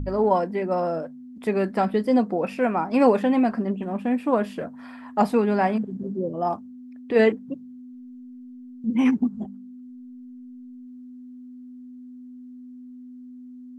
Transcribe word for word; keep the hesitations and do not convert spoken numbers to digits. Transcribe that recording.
给了我这个这个奖学金的博士嘛，因为我是那边肯定只能升硕士，啊，所以我就来英国读博了。对，没有